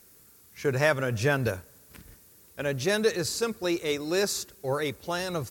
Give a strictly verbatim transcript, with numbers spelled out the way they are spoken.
should have an agenda. An agenda is simply a list or a plan of